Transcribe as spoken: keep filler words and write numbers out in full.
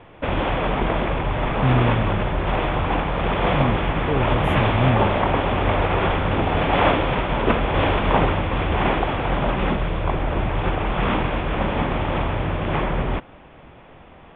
うん。まあ、そうですよね。